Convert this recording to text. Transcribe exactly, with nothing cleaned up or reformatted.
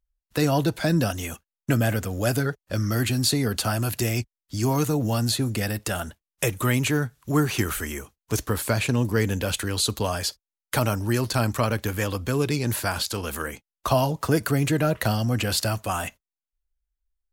They all depend on you. No matter the weather, emergency, or time of day, you're the ones who get it done. At Grainger, we're here for you with professional-grade industrial supplies. Count on real-time product availability and fast delivery. Call, click Grainger dot com, or just stop by.